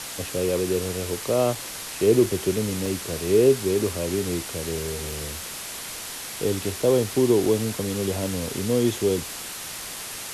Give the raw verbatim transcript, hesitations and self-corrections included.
מה שהיה בדרך רחוקה, שאלו פטורים מיני caret, ואלו חייבים להיקרא. El que estaba impuro o en un camino lejano y no hizo el